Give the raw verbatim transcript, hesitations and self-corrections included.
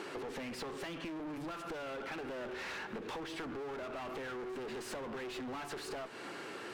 Thing. So thank you. We've left the kind of the, the poster board up out there with the, the celebration, lots of stuff.